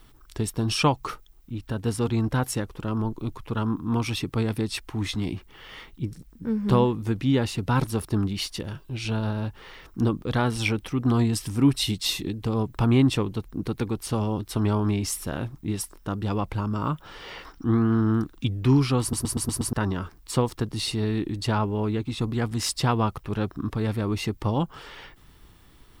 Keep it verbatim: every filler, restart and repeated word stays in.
to jest ten szok i ta dezorientacja, która, mo- która może się pojawiać później. I mhm. to wybija się bardzo w tym liście, że no raz, że trudno jest wrócić do pamięcią do, do tego, co, co miało miejsce. Jest ta biała plama mm, i dużo stania, co wtedy się działo, jakieś objawy z ciała, które pojawiały się po.